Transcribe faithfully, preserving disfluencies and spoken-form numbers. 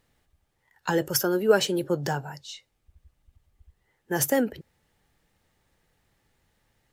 ale postanowiła się nie poddawać. Następnie